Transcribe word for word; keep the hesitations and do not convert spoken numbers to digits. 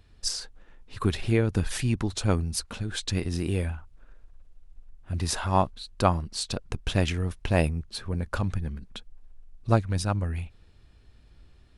He could hear the feeble tones close to his ear, and his heart danced at the pleasure of playing to an accompaniment like Miss Amory.